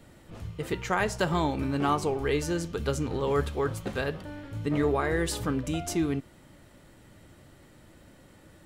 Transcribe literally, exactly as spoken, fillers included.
If it tries to home and the nozzle raises but doesn't lower towards the bed, then your wires from D two and